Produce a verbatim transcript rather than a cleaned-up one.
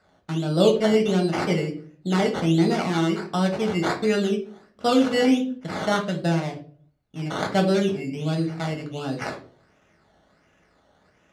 and the low-bellied young city, knights and men-at-arms, archers and spearmen, closed in the shock of battle, and a stubborn and one-sided was.